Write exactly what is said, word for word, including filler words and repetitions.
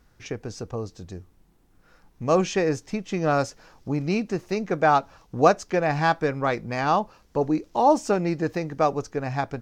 leadership is supposed to do. Moshe is teaching us we need to think about what's going to happen right now, but we also need to think about what's going to happen